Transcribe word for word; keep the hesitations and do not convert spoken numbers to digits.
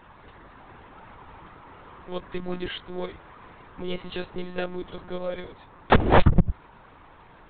Вот ты будешь твой. Мне сейчас нельзя будет разговаривать.